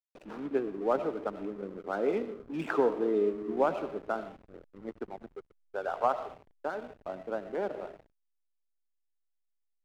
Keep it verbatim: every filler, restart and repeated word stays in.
civiles uruguayos que están viviendo en Israel, hijos de uruguayos que están en este momento de las bases militares para entrar en guerra.